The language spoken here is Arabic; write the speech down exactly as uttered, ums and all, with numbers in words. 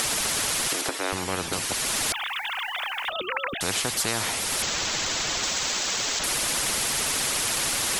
انت فاهم برضه، ارشاد سياحي.